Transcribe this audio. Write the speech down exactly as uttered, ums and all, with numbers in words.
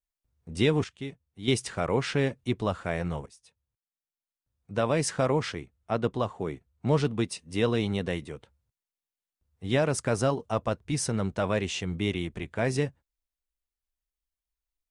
Девушки, есть хорошая и плохая новость. Давай с хорошей, а до плохой, может быть, дело и не дойдет. Я рассказал о подписанном товарищем Берией приказе